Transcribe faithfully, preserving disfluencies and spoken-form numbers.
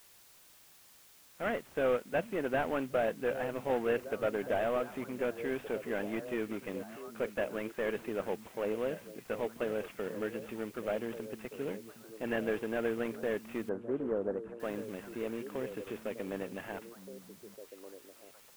All right, so that's the end of that one, but there, I have a whole list of other dialogues you can go through. So if you're on YouTube, you can click that link there to see the whole playlist. It's a whole playlist for emergency room providers in particular. And then there's another link there to the video that explains my C M E course. It's just like a minute and a half.